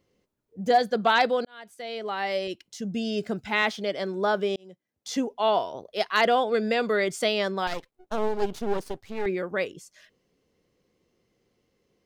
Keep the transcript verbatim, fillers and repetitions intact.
does the Bible not say like to be compassionate and loving to all? I don't remember it saying like only to a superior race.